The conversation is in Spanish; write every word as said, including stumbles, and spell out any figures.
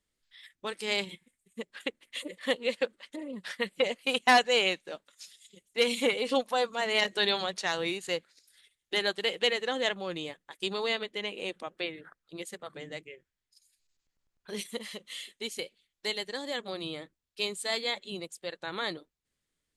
porque fíjate eso. Es un poema de Antonio Machado y dice, de los tres, de letreros de armonía. Aquí me voy a meter en el papel, en ese papel de aquel. Dice, de letreros de armonía, que ensaya inexperta mano.